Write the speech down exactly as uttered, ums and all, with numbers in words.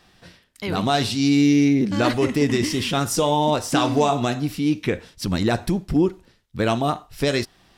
Et la oui. magie, la beauté de ses chansons, sa voix magnifique. Il a tout pour vraiment faire